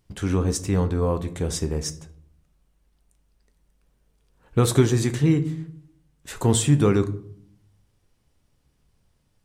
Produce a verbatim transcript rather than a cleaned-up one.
toujours resté en dehors du cœur céleste. Lorsque Jésus-Christ fut conçu dans le